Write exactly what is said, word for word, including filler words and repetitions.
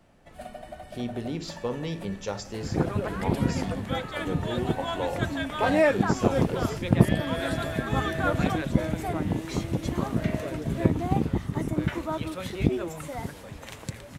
He believes firmly in justice, democracy, and the rule of law. He is selfless.